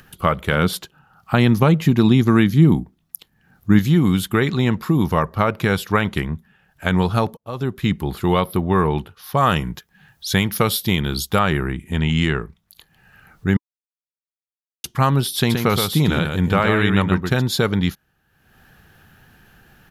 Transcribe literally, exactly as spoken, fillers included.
podcast, I invite you to leave a review. Reviews greatly improve our podcast ranking and will help other people throughout the world find Saint Faustina's Diary in a Year. Remember, promised Saint Faustina in Diary number ten seventy-five.